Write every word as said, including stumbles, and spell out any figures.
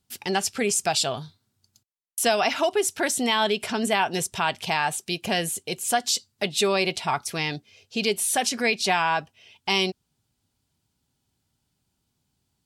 and that's pretty special. So I hope his personality comes out in this podcast because it's such a joy to talk to him. He did such a great job. And